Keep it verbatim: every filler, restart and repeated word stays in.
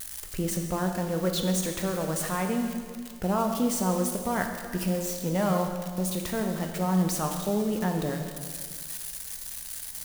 The piece of bark under which Mister Turtle was hiding, but all he saw was the bark, because, you know, Mister Turtle had drawn himself wholly under.